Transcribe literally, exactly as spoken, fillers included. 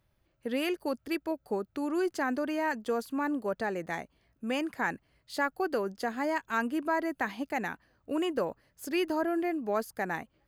Rail ᱠᱚᱨᱛᱨᱤᱯᱚᱠᱠᱷᱚ ᱛᱩᱨᱩᱭ ᱪᱟᱸᱫᱳ ᱨᱮᱭᱟᱜ ᱡᱚᱥᱢᱟᱱ ᱜᱚᱴᱟ ᱞᱮᱫᱟᱭ, ᱢᱮᱱᱠᱷᱟᱱ ᱥᱟᱠᱳ ᱫᱚ ᱡᱟᱦᱟᱸᱭᱟᱜ ᱟᱸᱜᱤᱵᱷᱟᱨ ᱨᱮ ᱛᱟᱦᱮᱸ ᱠᱟᱱᱟ ᱩᱱᱤ ᱫᱚ ᱥᱨᱤᱫᱷᱚᱨᱚᱱ ᱨᱮᱱ ᱵᱚᱥ ᱠᱟᱱᱟᱭ ᱾